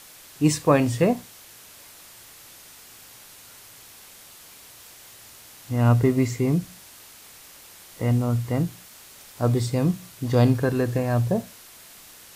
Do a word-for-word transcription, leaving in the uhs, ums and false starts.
इस पॉइंट से यहाँ पे भी सेम टेन और टेन। अब इसे हम ज्वाइन कर लेते हैं यहाँ पे।